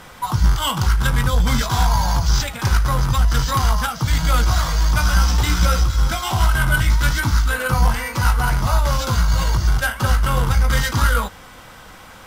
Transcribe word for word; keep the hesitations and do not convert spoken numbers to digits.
Uh, let me know who you are. Shake an afro, bust the bras, have speakers, coming up the speakers. Come on and release the juice, let it all hang out like oh. That don't know like a video grill.